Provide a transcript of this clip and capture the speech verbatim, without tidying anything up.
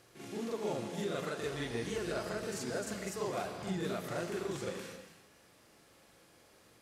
punto com y en la Fraternilería de la Frater Ciudad San Cristóbal y de la Frater Roosevelt.